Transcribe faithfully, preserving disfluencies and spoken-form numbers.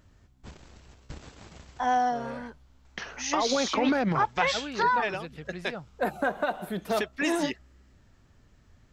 Euh... Je ah ouais, suis... quand même. Ah, vache, ah oui, c'est belle, hein. Ça te fait plaisir. Putain. Ça fait plaisir.